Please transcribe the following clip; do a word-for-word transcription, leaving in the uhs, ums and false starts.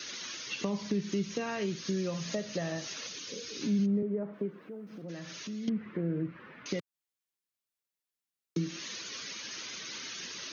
Je pense que c'est ça et que en fait la, une meilleure question pour l'artiste, euh,